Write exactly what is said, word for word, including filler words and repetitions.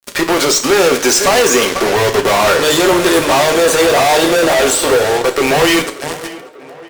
People just live despising the world of the heart. 네, 여러분들의 마음의 세계를 알면 알수록 But the more you